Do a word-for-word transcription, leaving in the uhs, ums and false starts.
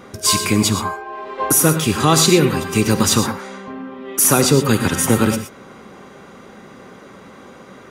実験場。さっきハーシリアンが言っていた場所。最上階から繋がる